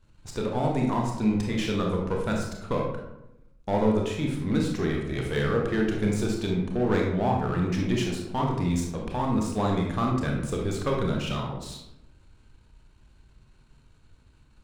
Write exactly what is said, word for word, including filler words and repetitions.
said all the ostentation of a professed cook, although the chief mystery of the affair appeared to consist in pouring water in judicious quantities upon the slimy contents of his coconut shells.